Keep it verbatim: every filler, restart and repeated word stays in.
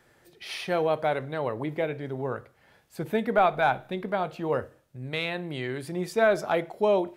show up out of nowhere. We've got to do the work. So think about that. Think about your man muse. And he says, I quote,